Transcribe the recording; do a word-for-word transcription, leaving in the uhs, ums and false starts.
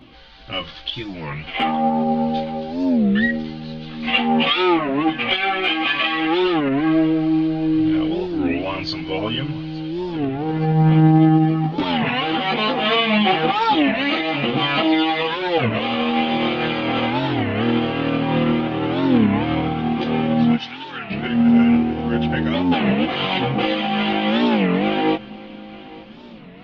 of Q one. Now we'll roll on some volume. Switch to bridge, bridge pickup.